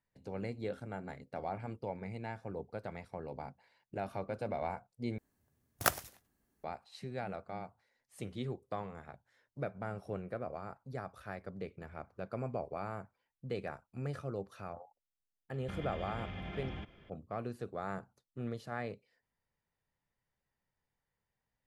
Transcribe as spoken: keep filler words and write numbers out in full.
ตัวเลขเยอะขนาดไหนแต่ว่าทำตัวไม่ให้น่าเคารพก็จะไม่เคารพอะแล้วเขาก็จะแบบว่ายินว่าเชื่อแล้วก็สิ่งที่ถูกต้องอะครับแบบบางคนก็แบบว่าหยาบคายกับเด็กนะครับแล้วก็มาบอกว่าเด็กอะไม่เคารพเขาอันนี้คือแบบว่าเป็นผมก็รู้สึกว่ามันไม่ใช่